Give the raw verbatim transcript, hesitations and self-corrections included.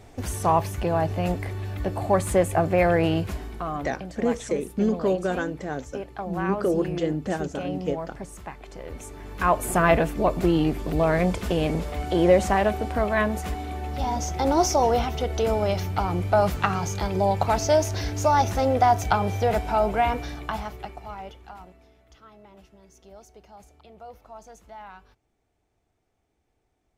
Soft skill, I think the courses are very um, da, presej nunca o garantează, nunca urgentează ancheta. Outside of what we've learned in either side of the programs. Yes, and also we have to deal with um, both arts and law courses. So I think that um, through the program, I have acquired um, time management skills because in both courses there are